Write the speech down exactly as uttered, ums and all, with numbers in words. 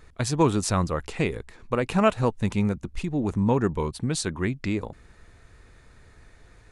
I suppose it sounds archaic, but I cannot help thinking that the people with motorboats miss a great deal.